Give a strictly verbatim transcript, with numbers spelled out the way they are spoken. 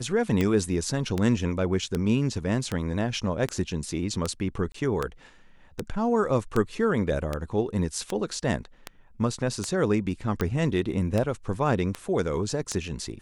As revenue is the essential engine by which the means of answering the national exigencies must be procured, the power of procuring that article in its full extent must necessarily be comprehended in that of providing for those exigencies.